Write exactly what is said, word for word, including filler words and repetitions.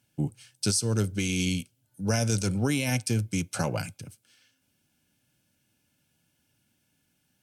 to sort of be, rather than reactive, be proactive.